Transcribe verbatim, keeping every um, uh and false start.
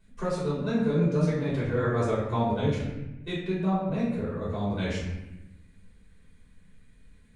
President Lincoln designated her as a combination. It did not make her a combination.